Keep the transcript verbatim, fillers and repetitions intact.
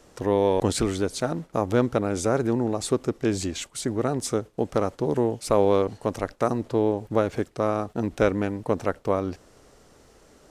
Într-o Consiliul Județean avem penalizare de unu la sută pe zi și cu siguranță operatorul sau contractantul va efectua în termeni contractuali.